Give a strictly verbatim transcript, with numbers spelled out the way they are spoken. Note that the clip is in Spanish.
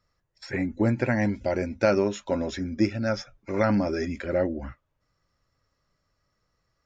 Se encuentran emparentados con los indígenas Rama de Nicaragua.